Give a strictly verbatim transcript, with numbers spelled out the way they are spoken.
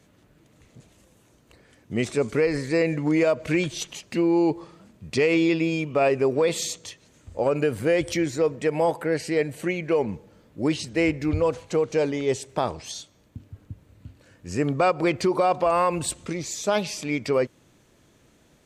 Mister President, we are preached to daily by the West on the virtues of democracy and freedom, which they do not totally espouse. Zimbabwe took up arms precisely to